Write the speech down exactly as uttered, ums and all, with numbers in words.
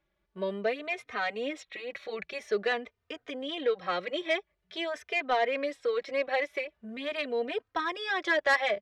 मुंबई में स्थानीय street food की सुगंध इतनी लुभावनी है कि उसके बारे में सोचने भर से मेरे मुंह में पानी आ जाता है।